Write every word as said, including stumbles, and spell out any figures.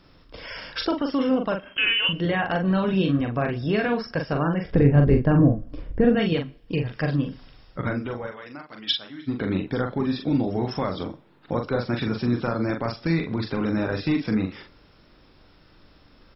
што паслужыла падставай для аднаўлення бар'ераў, скасаваных тры гады таму. Перадае Ігор Карней. Гандлёвая вайна паміж саюзнікамі пераходзіць у новую фазу. У адказ на фітасанітарныя пасты, выстаўленыя расейцамі,